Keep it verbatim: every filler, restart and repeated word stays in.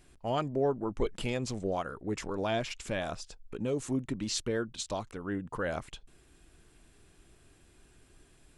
On board were put cans of water, which were lashed fast, but no food could be spared to stock the rude craft.